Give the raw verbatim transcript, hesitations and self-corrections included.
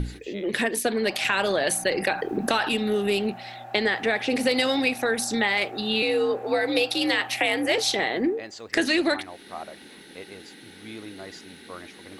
kind of some of the catalysts that got, got you moving in that direction? Because I know when we first met, you were making that transition. And so here's we worked- the final product. It is really nicely burnished. We're going to